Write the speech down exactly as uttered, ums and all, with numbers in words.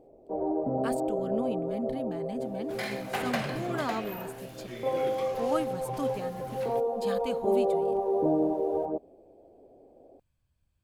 આ સ્ટોરનું inventory management સંપૂર્ણ અવ્યવસ્થિત છે. કોઈ વસ્તુ ત્યાં નથી જ્યાં તે હોવી જોઈએ.